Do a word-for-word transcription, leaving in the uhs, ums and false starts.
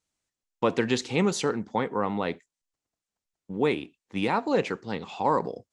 But there just came a certain point where I'm like, wait, the Avalanche are playing horrible.